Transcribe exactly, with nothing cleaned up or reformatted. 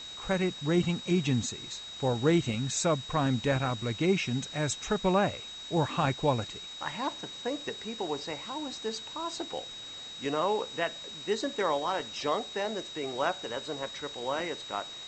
credit rating agencies for rating subprime debt obligations as triple A or high quality. I have to think that people would say, how is this possible? You know, that isn't there a lot of junk then that's being left that doesn't have triple A? It's got